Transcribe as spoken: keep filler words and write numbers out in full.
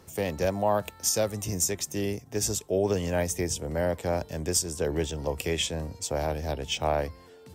in Denmark, seventeen sixty. This is older than the United States of America, and this is the original location. So I had had a chai